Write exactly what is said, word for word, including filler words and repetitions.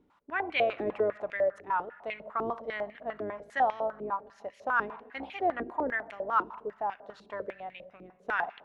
One day I drove the birds out, then crawled in under a sill on the opposite side, and hid in a corner of the loft without disturbing anything inside.